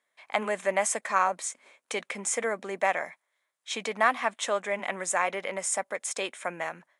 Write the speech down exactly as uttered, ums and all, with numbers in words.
and with Vanessa Cobbs did considerably better. She did not have children and resided in a separate state from them,